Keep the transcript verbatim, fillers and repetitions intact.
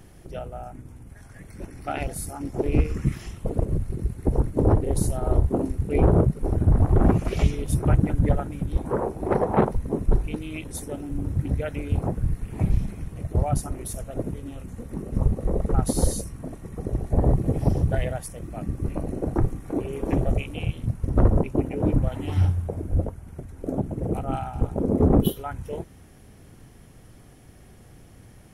Jalan K R Santri, Desa Gunung Pring. Di sepanjang jalan ini ini sudah menjadi kawasan wisata kuliner khas daerah setempat. Di tempat ini dikunjungi banyak para pelancong